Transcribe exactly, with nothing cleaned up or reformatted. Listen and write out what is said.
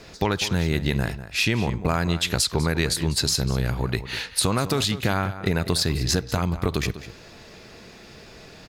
Společné jediné. Šimon Plánička z komedie Slunce, seno, jahody. Co na to říká, i na to se jej zeptám, protože...